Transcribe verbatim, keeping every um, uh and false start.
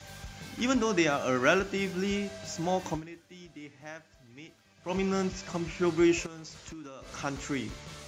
Even though they are a relatively small community, they have made prominent contributions to the country.